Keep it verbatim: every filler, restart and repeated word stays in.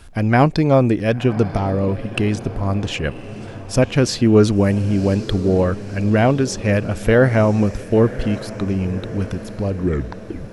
And mounting on the edge of the barrow, he gazed upon the ship, such as he was when he went to war, and round his head a fair helm with four peaks gleamed with its blood red.